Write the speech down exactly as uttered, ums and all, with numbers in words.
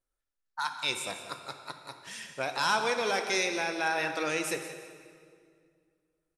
Ah, esa. Ah, bueno, la que la, la de antología dice,